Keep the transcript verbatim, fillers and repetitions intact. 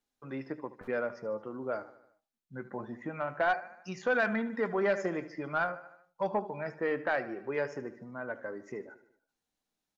donde dice copiar hacia otro lugar. Me posiciono acá y solamente voy a seleccionar, ojo con este detalle, voy a seleccionar la cabecera.